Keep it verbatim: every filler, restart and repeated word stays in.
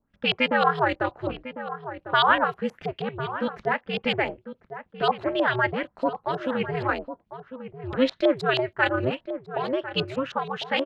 কেটে দেওয়া হয় তখন পাওয়ার অফিস থেকে বিদ্যুৎটা কেটে দেয়, তখনই আমাদের খুব অসুবিধা হয়। বৃষ্টির জলের কারণে অনেক কিছু সমস্যায়